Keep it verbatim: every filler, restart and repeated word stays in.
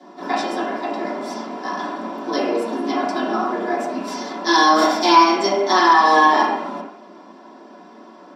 crushes on our Hunter. Uh, hilarious, because now Tony Oliver directs me. Um, and, uh,